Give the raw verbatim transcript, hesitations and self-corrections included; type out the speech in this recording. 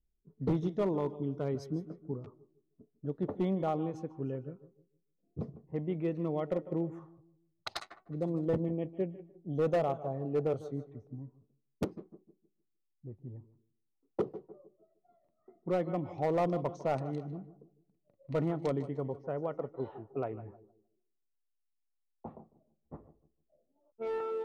Digital lock मिलता है इसमें पूरा, जो कि पिन डालने से खुलेगा। हेवी गेज में वाटर प्रूफ एकदम लेमिनेटेड लेदर आता है, लेदर सीट इसमें देखिए, पूरा एकदम हौला में बक्सा है, एकदम बढ़िया क्वालिटी का बक्सा है, वाटर प्रूफ प्लाई में।